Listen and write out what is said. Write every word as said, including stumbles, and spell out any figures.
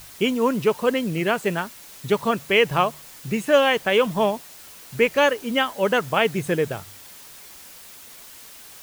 ᱤᱧ ᱩᱱ ᱡᱚᱠᱷᱚᱱᱤᱧ ᱱᱤᱨᱟᱥ ᱮᱱᱟ ᱡᱚᱠᱷᱚᱱ ᱯᱮ ᱫᱷᱟᱣ ᱫᱤᱥᱟᱹ ᱟᱭ ᱛᱟᱭᱚᱢ ᱦᱚᱸ ᱵᱮᱠᱟᱨ ᱤᱧᱟᱹᱜ ᱚᱨᱰᱟᱨ ᱵᱟᱭ ᱫᱤᱥᱟᱹ ᱞᱮᱫᱟ ᱾